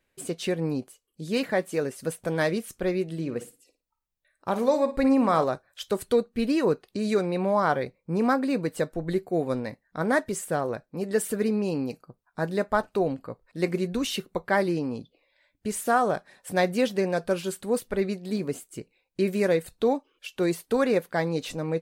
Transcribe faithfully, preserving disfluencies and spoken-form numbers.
очернить. Ей хотелось восстановить справедливость. Орлова понимала, что в тот период ее мемуары не могли быть опубликованы. Она писала не для современников, а для потомков, для грядущих поколений. Писала с надеждой на торжество справедливости и верой в то, что история в конечном